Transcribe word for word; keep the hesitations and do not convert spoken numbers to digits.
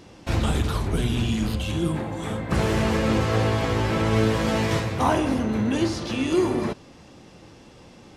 I craved you. I've missed you.